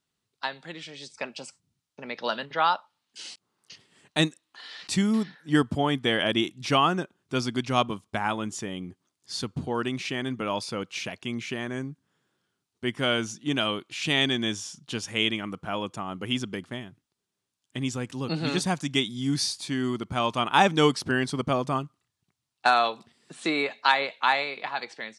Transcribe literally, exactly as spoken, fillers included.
I'm pretty sure she's gonna just gonna make a lemon drop. And to your point there, Eddie, John does a good job of balancing supporting Shannon, but also checking Shannon. Because, you know, Shannon is just hating on the Peloton, but he's a big fan. And he's like, look, mm-hmm. you just have to get used to the Peloton. I have no experience with the Peloton. Oh, see, I, I have experience